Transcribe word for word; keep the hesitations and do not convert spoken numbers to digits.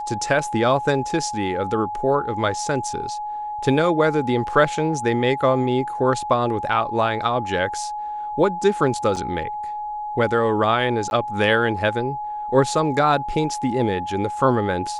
to test the authenticity of the report of my senses, to know whether the impressions they make on me correspond with outlying objects. What difference does it make, whether Orion is up there in heaven, or some god paints the image in the firmament